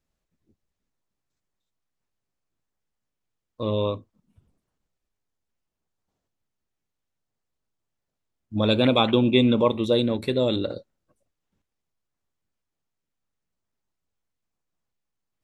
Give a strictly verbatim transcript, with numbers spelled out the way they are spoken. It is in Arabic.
اه. امال الاجانب عندهم جن برضو زينا وكده ولا؟